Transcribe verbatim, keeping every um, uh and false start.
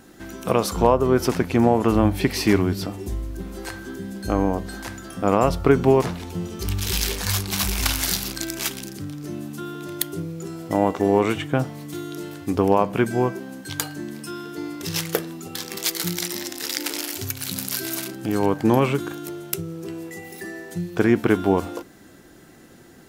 раскладывается таким образом, фиксируется. Вот. Раз прибор. Вот ложечка. Два прибор. И вот ножик. Три прибор.